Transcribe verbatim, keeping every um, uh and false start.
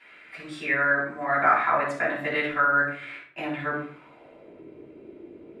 can hear more about how it's benefited her and her